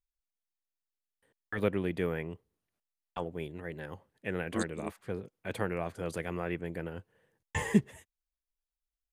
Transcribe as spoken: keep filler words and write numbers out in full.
We're literally doing Halloween right now, and then I turned it off because I turned it off because I was like, I'm not even gonna.